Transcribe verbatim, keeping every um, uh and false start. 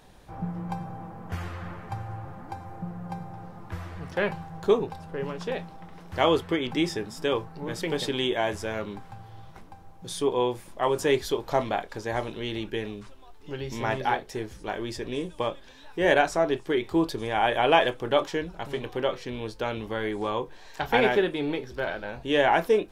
Okay, cool. That's pretty much it. That was pretty decent still, what especially as um, a sort of, I would say sort of comeback, because they haven't really been Releasing mad music. active like recently. But yeah, that sounded pretty cool to me. I, I like the production. I think mm. the production was done very well. I think and it could have been mixed better though. Yeah, I think